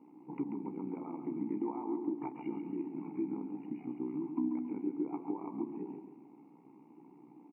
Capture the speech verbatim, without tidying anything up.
Tout le monde aime la venir de doigt pour quatre janvier. C'est dans la discussion toujours. quatre janvier que à quoi aboutir.